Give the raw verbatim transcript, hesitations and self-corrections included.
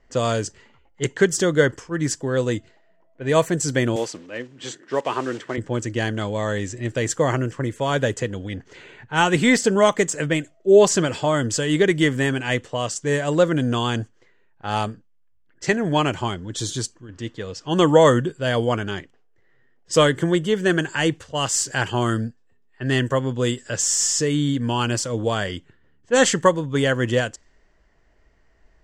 ties, it could still go pretty squirrely. But the offense has been awesome. They just drop one hundred twenty points a game, no worries. And if they score one hundred twenty-five, they tend to win. Uh, the Houston Rockets have been awesome at home, so you got to give them an A plus. They're eleven and nine, um, ten and one at home, which is just ridiculous. On the road, they are one and eight. So can we give them an A plus at home and then probably a C minus away? So that should probably average out